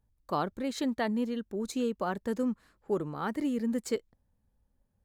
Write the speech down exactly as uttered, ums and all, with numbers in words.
Corporation தண்ணீரில் பூச்சியை பார்த்ததும் ஒரு மாதிரி இருந்துச்சு.